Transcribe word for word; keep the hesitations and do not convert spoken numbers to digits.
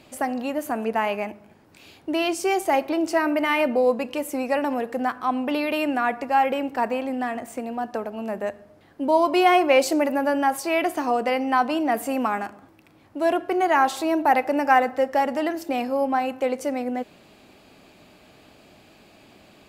സംഗീത സംവിധായകൻ. ദേശീയ സൈക്ലിംഗ് ചാമ്പ്യനായ ബോബിക്ക് സ്വീകരണമൊരുക്കുന്ന അമ്പിളിയുടെയും നാട്ടുകാരുടെയും കഥയിൽ നിന്നാണ് സിനിമ തുടങ്ങുന്നത്. ബോബിയായി വേഷമിടുന്നത് നസ്രിയയുടെ സഹോദരൻ നവീൻ നസീമാണ്. വെറുപ്പിന്റെ രാഷ്ട്രീയം പരക്കുന്ന കാലത്ത് കരുതലും സ്നേഹവുമായി തെളിച്ചമേകുന്ന